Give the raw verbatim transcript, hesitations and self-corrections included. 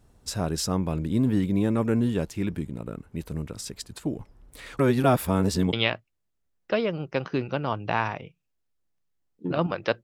här i samband med invigningen av den nya tillbyggnaden nittonhundrasextiotvå. Inga ก็ยังกลางคืนก็นอนได้แล้วเหมือนจะ